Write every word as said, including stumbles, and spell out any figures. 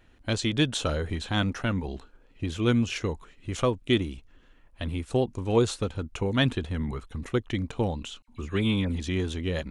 As he did so, his hand trembled, his limbs shook, he felt giddy, and he thought the voice that had tormented him with conflicting taunts was ringing in his ears again.